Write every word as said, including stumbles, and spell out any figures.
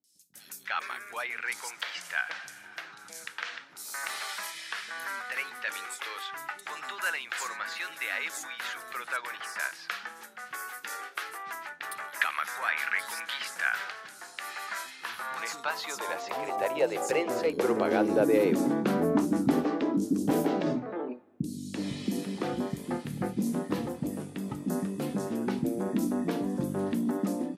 Camagüey Reconquista. treinta minutos con toda la información de Aebu y sus protagonistas. Camagüey Reconquista. Un espacio de la Secretaría de Prensa y Propaganda de Aebu.